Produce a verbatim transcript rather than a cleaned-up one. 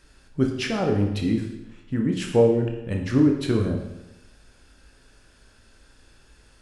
With chattering teeth, he reached forward and drew it to him.